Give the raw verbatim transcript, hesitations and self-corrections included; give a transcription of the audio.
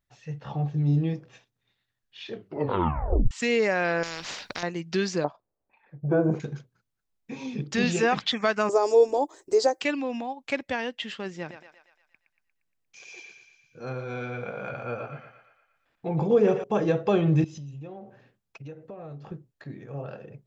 C'est trente minutes. Je sais pas. C'est, euh, allez, deux heures. Deux- Deux heures, tu vas dans un moment. Déjà, quel moment, quelle période tu choisirais? Euh, En gros, il n'y a pas, il y a pas une décision, il n'y a pas un truc que- voilà,